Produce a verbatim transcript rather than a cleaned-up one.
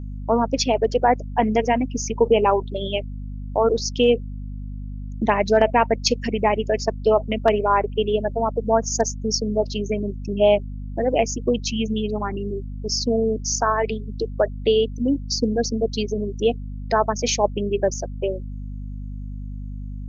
और वहाँ पे छह बजे बाद अंदर जाना किसी को भी अलाउड नहीं है। और उसके राजवाड़ा पे आप अच्छी खरीदारी कर सकते हो अपने परिवार के लिए, मतलब वहाँ पे बहुत सस्ती सुंदर चीजें मिलती है, मतलब ऐसी कोई चीज नहीं है जो वहाँ नहीं मिलती। सूट, साड़ी, दुपट्टे, इतनी सुंदर सुंदर चीजें मिलती है, तो आप वहाँ से शॉपिंग भी कर सकते हो।